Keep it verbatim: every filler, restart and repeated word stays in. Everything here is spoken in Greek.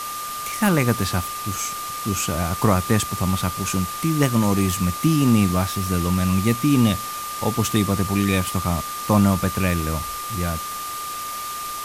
Τι θα λέγατε σε αυτούς τους ακροατές που θα μας ακούσουν? Τι δεν γνωρίζουμε, τι είναι οι βάσεις δεδομένων, γιατί είναι, όπως το είπατε πολύ εύστοχα, το νέο πετρέλαιο για